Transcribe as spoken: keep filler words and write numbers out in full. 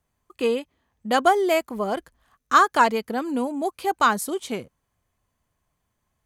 Okay, double lake work આ કાર્યક્રમનું મુખ્ય પાસું છે.